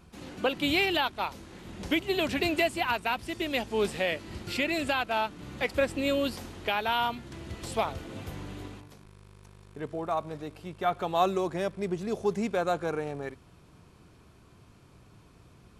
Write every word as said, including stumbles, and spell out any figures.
बल्कि ये इलाका बिजली लोडशेडिंग जैसे आज़ाब से भी महफूज है। शिरीन ज़ादा, एक्सप्रेस न्यूज़, कालाम, स्वाद। रिपोर्ट आपने देखी, क्या कमाल लोग हैं, अपनी बिजली खुद ही पैदा कर रहे हैं। मेरी